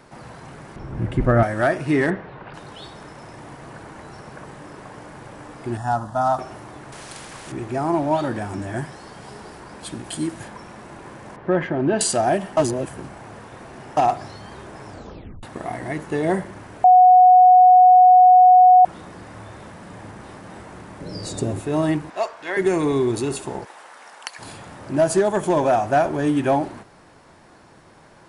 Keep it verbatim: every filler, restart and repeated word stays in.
We'll keep our eye right here. Going to have about maybe a gallon of water down there. Just going to keep pressure on this side. Muzzle it from up. Keep our eye right there. Still filling. Oh, there it goes. It's full. And that's the overflow valve. That way you don't